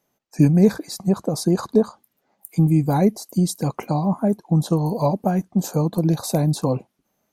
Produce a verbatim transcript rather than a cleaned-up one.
Für mich ist nicht ersichtlich, inwieweit dies der Klarheit unserer Arbeiten förderlich sein soll.